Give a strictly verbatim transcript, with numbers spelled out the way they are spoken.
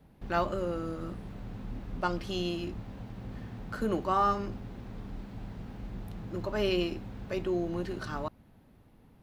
แล้วเออบางทีคือหนูก็หนูก็ไปไปดูมือถือเขา